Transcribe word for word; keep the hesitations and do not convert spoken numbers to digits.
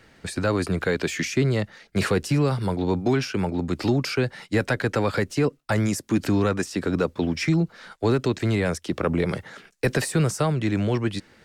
Всегда возникает ощущение, не хватило, могло бы больше, могло быть лучше. Я так этого хотел, а не испытываю радости, когда получил. Вот это вот венерианские проблемы. Это все на самом деле может быть